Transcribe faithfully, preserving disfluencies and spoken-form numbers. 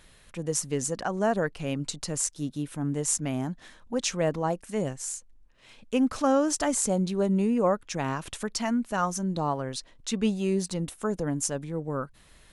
After this visit, a letter came to Tuskegee from this man, which read like this: "Enclosed I send you a New York draft for ten thousand dollars to be used in furtherance of your work.